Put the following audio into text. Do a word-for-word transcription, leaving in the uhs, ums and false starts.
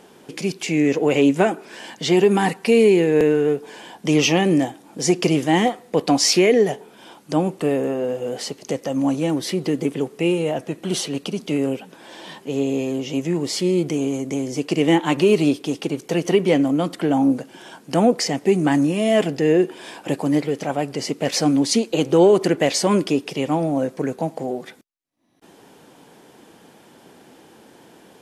L'écriture au Haïva, j'ai remarqué euh, des jeunes écrivains potentiels, donc euh, c'est peut-être un moyen aussi de développer un peu plus l'écriture. Et j'ai vu aussi des, des écrivains aguerris qui écrivent très très bien dans notre langue. Donc c'est un peu une manière de reconnaître le travail de ces personnes aussi et d'autres personnes qui écriront pour le concours.